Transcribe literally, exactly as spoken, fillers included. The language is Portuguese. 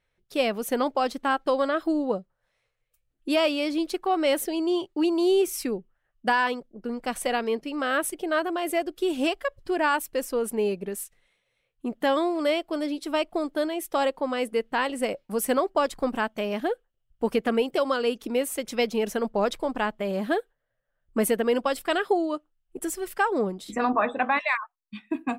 que é você não pode estar à toa na rua. E aí a gente começa o, in, o início da, do encarceramento em massa, que nada mais é do que recapturar as pessoas negras. Então, né, quando a gente vai contando a história com mais detalhes, é você não pode comprar terra, porque também tem uma lei que mesmo se você tiver dinheiro, você não pode comprar terra, mas você também não pode ficar na rua. Então você vai ficar onde? Você não pode trabalhar.